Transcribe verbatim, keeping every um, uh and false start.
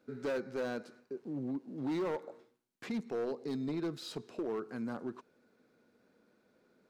that, that we are people in need of support, and that requires